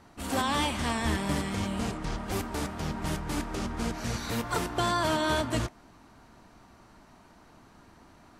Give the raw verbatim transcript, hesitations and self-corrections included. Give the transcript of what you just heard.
Fly high above the